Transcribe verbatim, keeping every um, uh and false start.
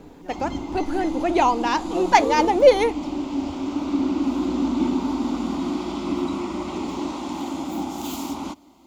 แต่ก็เพื่อนๆกูก็ยอมนะมึงแต่งงานทั้งที